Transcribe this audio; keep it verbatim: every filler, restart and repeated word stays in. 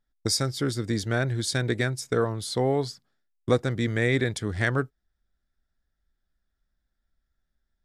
The censers of these men who sinned against their own souls, let them be made into hammered